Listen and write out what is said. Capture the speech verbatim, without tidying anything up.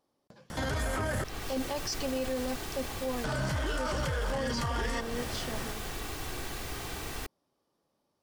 An excavator left the quarry with a forest fire which shoveled.